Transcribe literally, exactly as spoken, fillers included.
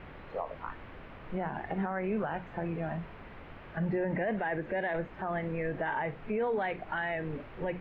do all the time. Yeah, and how are you, Lex? How are you doing? I'm doing good. Vibe is good. I was telling you that I feel like I'm like